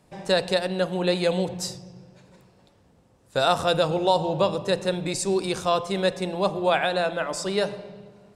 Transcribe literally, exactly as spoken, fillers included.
حتى كأنه لن يموت، فأخذه الله بغتة بسوء خاتمة وهو على معصية،